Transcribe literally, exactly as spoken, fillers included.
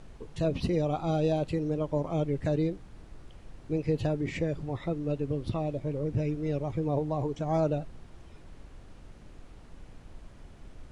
تفسير آيات من القرآن الكريم من كتاب الشيخ محمد بن صالح العثيمين رحمه الله تعالى.